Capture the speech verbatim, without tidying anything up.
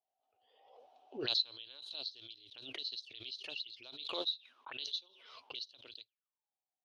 Las amenazas de militantes extremistas islámicos han hecho que esta protección